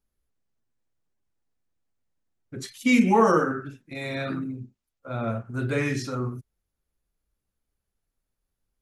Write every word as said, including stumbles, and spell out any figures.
It's a key word in uh, the days of